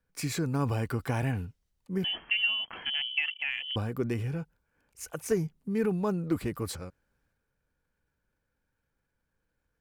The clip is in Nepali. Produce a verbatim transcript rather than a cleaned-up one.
चिसो नभएको कारण मेरो भएको देखेर साँच्चै मेरो मन दुखेको छ।